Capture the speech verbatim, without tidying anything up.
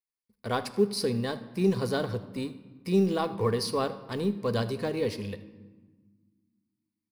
राजपूत सैन्यांत तीन हजार हत्ती, तीन लाख घोडेस्वार आनी पदाधिकारी आशिल्ले.